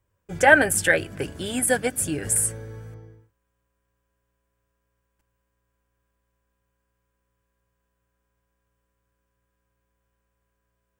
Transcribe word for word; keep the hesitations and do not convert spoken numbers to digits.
Demonstrate the ease of its use.